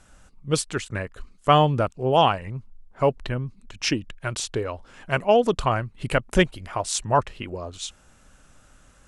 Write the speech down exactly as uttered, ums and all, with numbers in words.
Mister Snake found that lying helped him to cheat and steal, and all the time he kept thinking how smart he was.